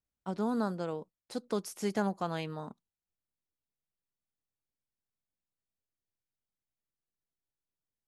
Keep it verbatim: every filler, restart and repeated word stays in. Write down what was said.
あ、どうなんだろう。ちょっと落ち着いたのかな、今。